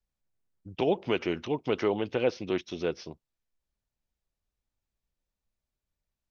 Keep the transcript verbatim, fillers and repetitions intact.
Druckmittel, Druckmittel, um Interessen durchzusetzen.